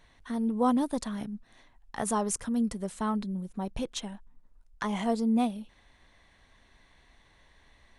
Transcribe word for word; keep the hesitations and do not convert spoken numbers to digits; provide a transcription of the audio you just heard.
And one other time, as I was coming to the fountain with my pitcher, I heard a neigh.